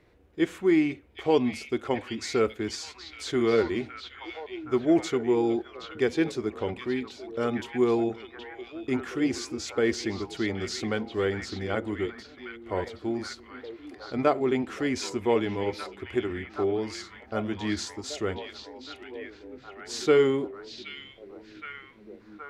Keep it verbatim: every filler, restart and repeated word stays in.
If we pond the concrete surface too early, the water will get into the concrete and will increase the spacing between the cement grains and the aggregate particles, and that will increase the volume of capillary pores and reduce the strength. So